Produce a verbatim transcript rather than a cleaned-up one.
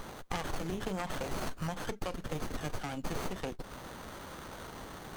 After leaving office, Moffat dedicated her time to civics.